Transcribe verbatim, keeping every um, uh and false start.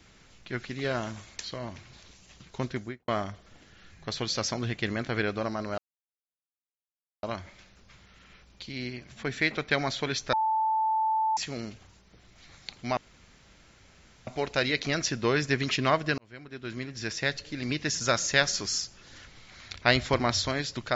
que eu queria só contribuir com a, com a solicitação do requerimento da vereadora Manuela, que foi feito até uma solicitação, um, uma portaria quinhentos e dois, de vinte e nove de novembro de dois mil e dezessete, que limita esses acessos a informações do